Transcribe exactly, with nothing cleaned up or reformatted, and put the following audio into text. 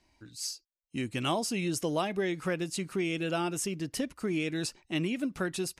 You can also use the library credits you create at Odyssey to tip creators and even purchase